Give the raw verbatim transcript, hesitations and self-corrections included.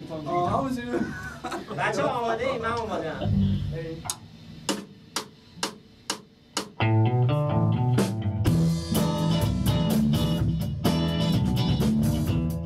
همونجوری بچه آماده ای؟ من آماده ام.